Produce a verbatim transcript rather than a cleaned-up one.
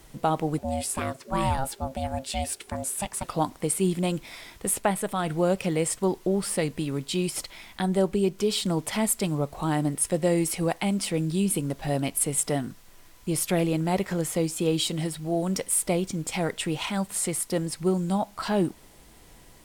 Bubble with New South Wales will be reduced from six o'clock this evening. The specified worker list will also be reduced, and there'll be additional testing requirements for those who are entering using the permit system. The Australian Medical Association has warned state and territory health systems will not cope